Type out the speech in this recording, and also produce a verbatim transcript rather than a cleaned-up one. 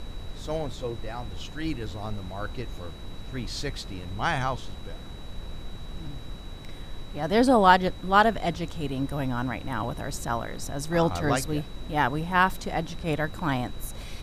so-and-so down the street is on the market for three sixty and my house is better. Yeah, there's a lot of, lot of educating going on right now with our sellers. As realtors, uh, like we that. yeah, we have to educate our clients.